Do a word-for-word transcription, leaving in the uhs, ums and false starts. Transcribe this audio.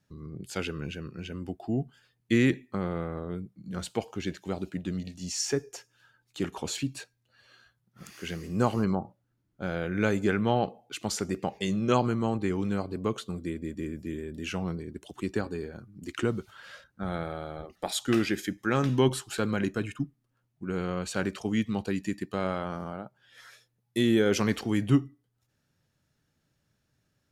Ça, j'aime, j'aime, j'aime beaucoup. Et euh, un sport que j'ai découvert depuis deux mille dix-sept, qui est le CrossFit, que j'aime énormément. Euh, là également, je pense que ça dépend énormément des owners des box, donc des, des, des, des, des gens, des, des propriétaires des, des clubs, euh, parce que j'ai fait plein de box où ça ne m'allait pas du tout, où le, ça allait trop vite, mentalité n'était pas... Voilà. Et euh, j'en ai trouvé deux